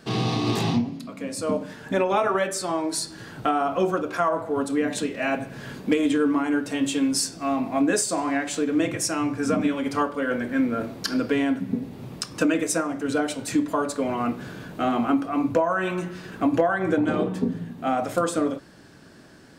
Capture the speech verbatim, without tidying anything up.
Okay, so in a lot of Red songs, uh, over the power chords, we actually add major, minor tensions. Um, on this song, actually, to make it sound, because I'm the only guitar player in the in the in the band, to make it sound like there's actual two parts going on, um, I'm I'm barring I'm barring the note, uh, the first note of the